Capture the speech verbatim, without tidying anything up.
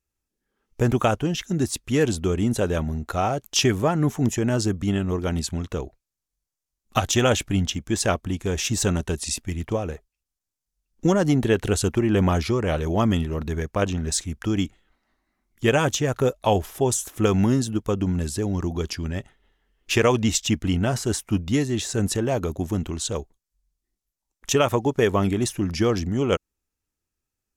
Pentru că atunci când îți pierzi dorința de a mânca, ceva nu funcționează bine în organismul tău. Același principiu se aplică și sănătății spirituale. Una dintre trăsăturile majore ale oamenilor de pe paginile Scripturii era aceea că au fost flămânzi după Dumnezeu în rugăciune și erau disciplinați să studieze și să înțeleagă cuvântul său. Ce l-a făcut pe evanghelistul George Mueller